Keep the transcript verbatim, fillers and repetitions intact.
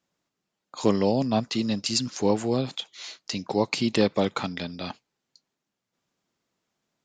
Roland nannte ihn in diesem Vorwort den Gorki der Balkanländer.